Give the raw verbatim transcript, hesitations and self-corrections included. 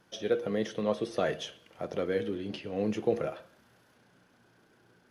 diretamente no nosso site, através do link Onde Comprar.